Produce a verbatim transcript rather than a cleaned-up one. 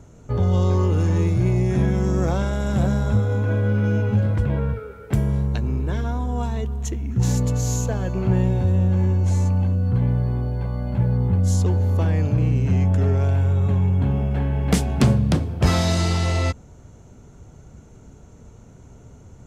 All the year round, and now I taste sadness so finely ground.